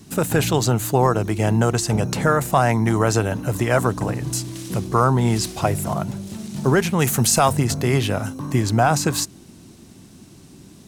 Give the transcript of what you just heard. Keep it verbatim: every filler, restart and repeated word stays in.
Officials in Florida began noticing a terrifying new resident of the Everglades, the Burmese python. Originally from Southeast Asia, these massive